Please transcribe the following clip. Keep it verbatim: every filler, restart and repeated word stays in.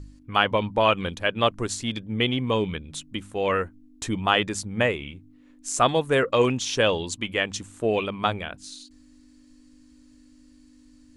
My bombardment had not proceeded many moments before, to my dismay, some of their own shells began to fall among us.